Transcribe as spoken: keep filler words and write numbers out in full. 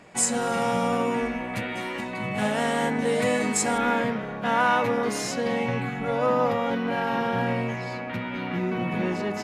Tone, and in time I will synchronize. You visit